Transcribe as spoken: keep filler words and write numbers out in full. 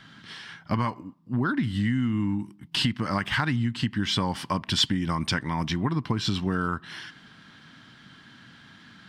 about where do you keep, like, how do you keep yourself up to speed on technology? What are the places where